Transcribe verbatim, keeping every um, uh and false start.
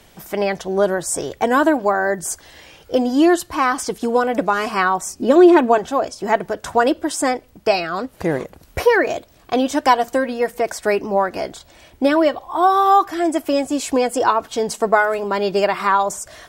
financial literacy. In other words, in years past, if you wanted to buy a house, you only had one choice. You had to put twenty percent down. Period. Period. And you took out a thirty-year fixed rate mortgage. Now we have all kinds of fancy schmancy options for borrowing money to get a house.